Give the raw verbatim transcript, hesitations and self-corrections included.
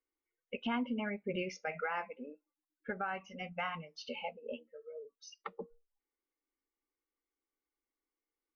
The catenary produced by gravity provides an advantage to heavy anchor roads.